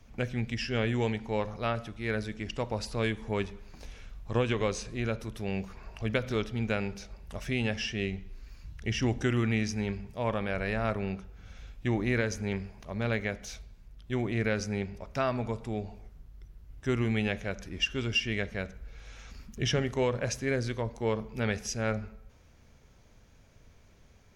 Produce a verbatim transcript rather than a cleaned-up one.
Nekünk is olyan jó, amikor látjuk, érezzük és tapasztaljuk, hogy ragyog az életutunk, hogy betölt mindent a fényesség, és jó körülnézni arra, merre járunk, jó érezni a meleget, jó érezni a támogató körülményeket és közösségeket, és amikor ezt érezzük, akkor nem egyszer